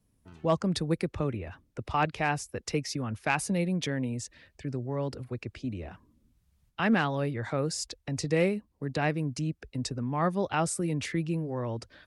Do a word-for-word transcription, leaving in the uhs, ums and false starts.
Welcome to Wikipedia, the podcast that takes you on fascinating journeys through the world of Wikipedia. I'm Alloy, your host, and today we're diving deep into the Marvel-ously intriguing world